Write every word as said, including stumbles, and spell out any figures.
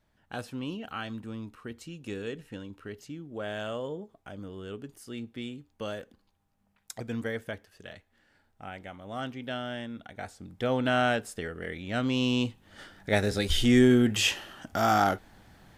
As for me, I'm doing pretty good, feeling pretty well. I'm a little bit sleepy, but I've been very effective today. I got my laundry done. I got some donuts. They were very yummy. I got this like huge uh,